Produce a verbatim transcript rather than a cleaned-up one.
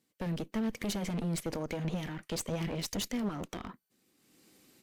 pönkittävät kyseisen instituution hierarkkista järjestystä ja valtaa.